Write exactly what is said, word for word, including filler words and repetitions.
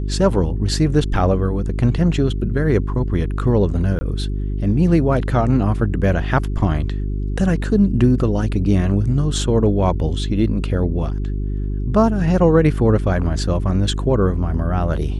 Several received this palaver with a contemptuous but very appropriate curl of the nose, and Mealy White Cotton offered to bet a half pint that I couldn't do the like again with no sort of wobbles, you didn't care what. But I had already fortified myself on this quarter of my morality.